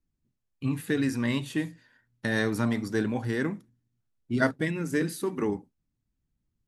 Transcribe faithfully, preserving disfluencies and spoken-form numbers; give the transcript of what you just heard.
Infelizmente, é, os amigos dele morreram e apenas ele sobrou.